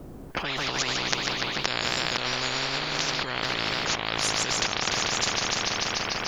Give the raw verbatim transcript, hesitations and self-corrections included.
plainly that gravity causes this.